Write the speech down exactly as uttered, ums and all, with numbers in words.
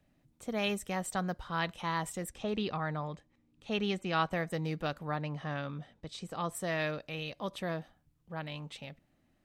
Today's guest on the podcast is Katie Arnold. Katie is the author of the new book, Running Home, but she's also a ultra running champion.